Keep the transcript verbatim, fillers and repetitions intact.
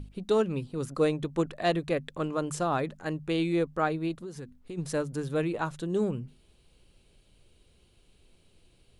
He told me he was going to put Educate on one side and pay you a private visit himself this very afternoon.